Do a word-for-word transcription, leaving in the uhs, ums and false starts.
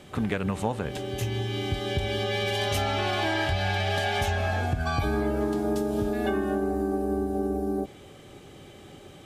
Couldn't get enough of it.